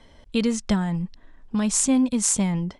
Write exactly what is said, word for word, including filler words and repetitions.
It is done. My sin is sinned.